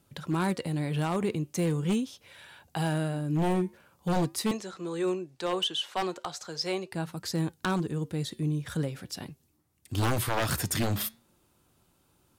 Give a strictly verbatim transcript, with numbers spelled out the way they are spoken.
maart en er zouden in theorie uh, nu honderdtwintig miljoen doses van het AstraZeneca-vaccin aan de Europese Unie geleverd zijn. Lang verwachte triomf.